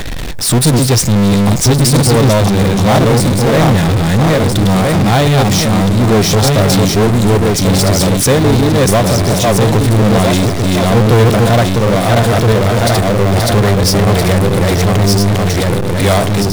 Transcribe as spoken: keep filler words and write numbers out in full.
Súcitite s nimi, a celý som povedal, že hľadol som pre mňa, najmä tu na najlepší vývoj postaví, boli obecní sa za celý iné dvadsaťpäť rokov filmovali a toto je tá charakterová, charakterová, charakterová, ktorej si hovorí, ja